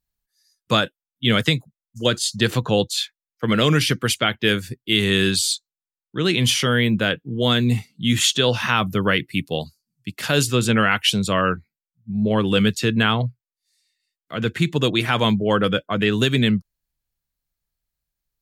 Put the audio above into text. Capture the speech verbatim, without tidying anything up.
But, you know, I think what's difficult from an ownership perspective is really ensuring that, one, you still have the right people, because those interactions are more limited now. Are the people that we have on board, are, the, are they living in